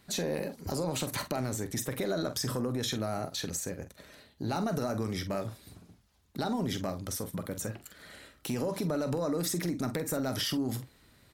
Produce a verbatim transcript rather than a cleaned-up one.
שעזוב עכשיו את הפן הזה, תסתכל על הפסיכולוגיה של, ה... של הסרט. למה דרגו נשבר? למה הוא נשבר בסוף בקצה? כי רוקי בלבוע לא הפסיק להתנפץ עליו שוב